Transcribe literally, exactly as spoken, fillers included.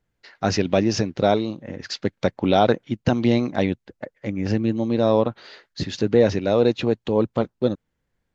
hacia el Valle Central, eh, espectacular. Y también hay, ot- en ese mismo mirador, si usted ve hacia el lado derecho, ve todo el parque, bueno,